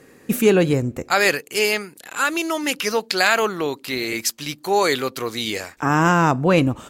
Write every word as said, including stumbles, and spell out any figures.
y fiel oyente. A ver, eh, a mí no me quedó claro lo que explicó el otro día. Ah, bueno,